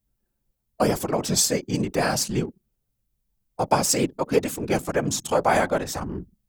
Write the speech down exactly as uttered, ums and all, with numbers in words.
og jeg får lov til at se ind i deres liv, og bare se, okay, det fungerer for dem, så tror jeg bare, jeg gør det samme.